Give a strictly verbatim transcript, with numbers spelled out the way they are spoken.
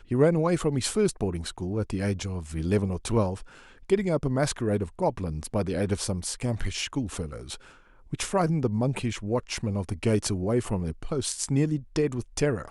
He ran away from his first boarding school at the age of eleven or twelve, getting up a masquerade of goblins by the aid of some scampish schoolfellows, which frightened the monkish watchmen of the gates away from their posts nearly dead with terror.